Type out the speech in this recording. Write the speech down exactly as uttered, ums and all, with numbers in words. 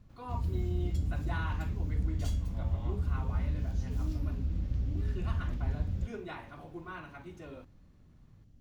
ก็มีสัญญาครับที่ผมไปคุยกับกับลูกค้าไว้อะไรแบบนี้ครับแล้วมันคือถ้าหายไปแล้วเรื่องใหญ่ครับขอบคุณมากนะครับที่เจอ